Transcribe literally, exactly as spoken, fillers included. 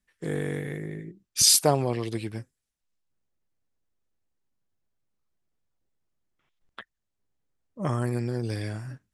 e, sistem var orada gibi. Aynen öyle ya.